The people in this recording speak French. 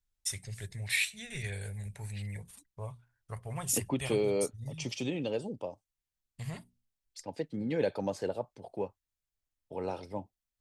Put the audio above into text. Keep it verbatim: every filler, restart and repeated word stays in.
C'est complètement chié, euh, mon pauvre Nino. Tu vois. Alors pour moi, il s'est Écoute, perdu dans euh, sa tu veux vie. que je te donne une raison ou pas? Mhm. Parce qu'en fait, Nino, il a commencé le rap pourquoi? Pour l'argent.